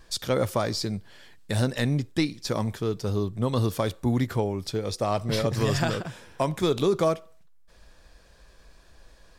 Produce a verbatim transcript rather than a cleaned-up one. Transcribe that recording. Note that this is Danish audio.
skrev jeg faktisk en, jeg havde en anden idé til omkvædet, der hed, nummeret hed faktisk Booty Call til at starte med, og du ved sådan noget. Omkvædet lød godt,